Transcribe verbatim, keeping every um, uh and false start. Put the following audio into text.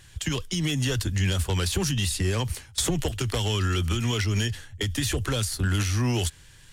Immédiate d'une information judiciaire. Son porte-parole, Benoît Jaunet, était sur place le jour